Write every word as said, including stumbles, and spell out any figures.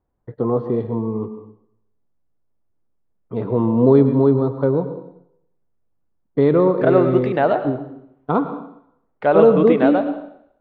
Esto no, sí es un, es un muy, muy buen juego, pero... Call of Duty eh, nada. ¿Ah? Call Call of of Duty Duty, nada.